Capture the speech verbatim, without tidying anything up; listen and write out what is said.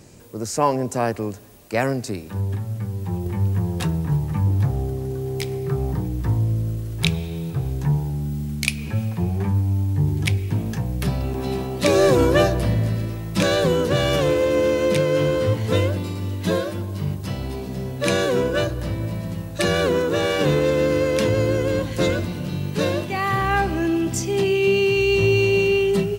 with a song entitled Guarantee.